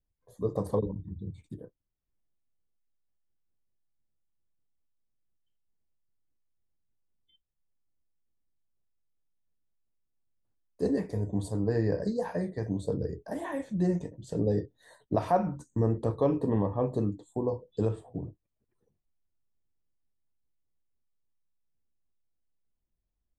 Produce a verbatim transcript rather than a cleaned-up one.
فضلت اتفرج على كرتون كتير أوي. الدنيا كانت مسلية، أي حاجة كانت مسلية، أي حاجة في الدنيا كانت مسلية، لحد ما انتقلت من مرحلة الطفولة إلى الفهولة.